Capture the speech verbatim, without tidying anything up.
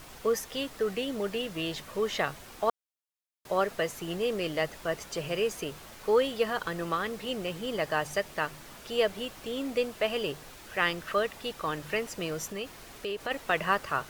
उसकी तुड़ी मुड़ी वेशभूषा और, और पसीने में लथपथ चेहरे से कोई यह अनुमान भी नहीं लगा सकता कि अभी तीन दिन पहले फ्रैंकफर्ट की कॉन्फ्रेंस में उसने पेपर पढ़ा था।